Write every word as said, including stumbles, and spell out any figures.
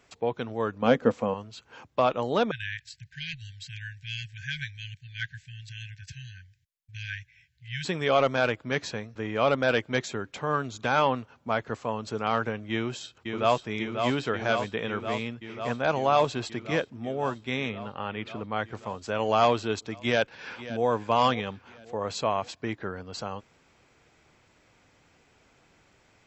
spoken word microphones, but eliminates the problems that are involved with having multiple microphones on at a time. By using the automatic mixing, the automatic mixer turns down microphones that aren't in use without the user having to intervene, and that allows us to get more gain on each of the microphones. That allows us to get more volume for a soft speaker in the sound.